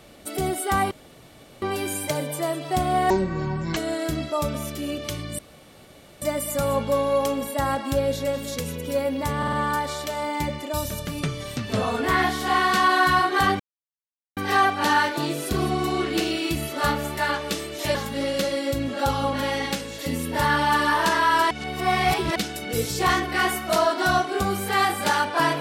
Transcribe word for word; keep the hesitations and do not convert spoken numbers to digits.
mi sercem pełnym Polski, ze sobą zabierze wszystkie nasze troski. To nasza matka, pani Sulisławska, każdym domem przystaje, by sianka spod obrusa zapadła.